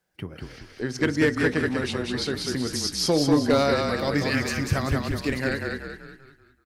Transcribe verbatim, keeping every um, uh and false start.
to it. There's going to be a cricket commercial resurfacing with Sol Ruga and like all these N X T talent who keeps getting hurt.